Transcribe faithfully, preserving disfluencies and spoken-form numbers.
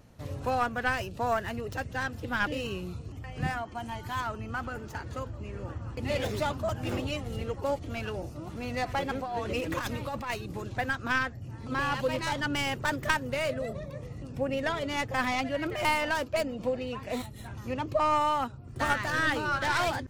พรบ่ได้พรอายุชัดจำที่มาพี่แล้วพันให้ข้าวนี่มาเบิ่งสามศพนี่ลูกนี่ลูกชอบโคตรนี่ไม่ยิ่งนี่ลูกกกนี่ลูกนี่เนี่ยไปน้ำพอนี่ขามีก็ไปผลไปน้ำมามาผู้นี้ไปน้ำแม่ปั้นขั้นเด้ลูกผู้นี้ร้อยเนี่ยก็ให้อยู่น้ำแม่ร้อยเป็นผู้นี้อยู่น้ำพอพอตายแล้ว